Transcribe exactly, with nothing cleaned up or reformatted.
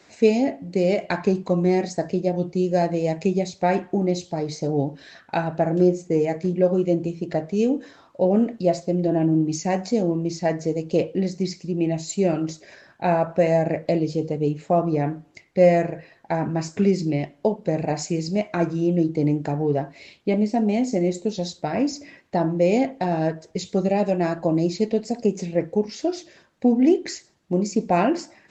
fer d'aquell comerç, d'aquella botiga, d'aquell espai, un espai segur, per mig d'aquell logo identificatiu on ja estem donant un missatge, un missatge de que les discriminacions per L G T B I-fòbia, per masclisme o per racisme, allí no hi tenen cabuda. I a més a més, en aquests espais també es podrà donar a conèixer tots aquells recursos públics, municipals,